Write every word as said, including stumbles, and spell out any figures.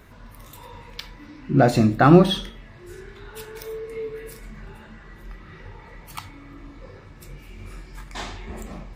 La sentamos.